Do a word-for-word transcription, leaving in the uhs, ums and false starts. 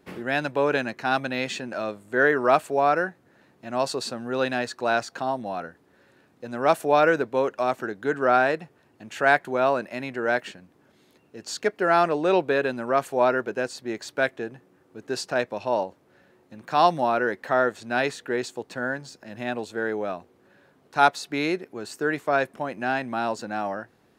We ran the boat in a combination of very rough water and also some really nice glass calm water. In the rough water, the boat offered a good ride and tracked well in any direction. It skipped around a little bit in the rough water, but that's to be expected with this type of hull. In calm water, it carves nice, graceful turns and handles very well. Top speed was thirty-five point nine miles an hour,